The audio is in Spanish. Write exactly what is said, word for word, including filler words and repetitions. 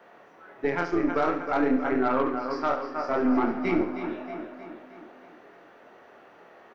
Deja saludar al entrenador salmantino.